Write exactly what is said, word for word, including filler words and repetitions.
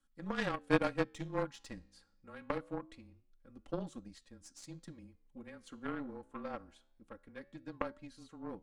In my outfit I had two large tents, nine by fourteen, and the poles of these tents, it seemed to me, would answer very well for ladders, if I connected them by pieces of rope.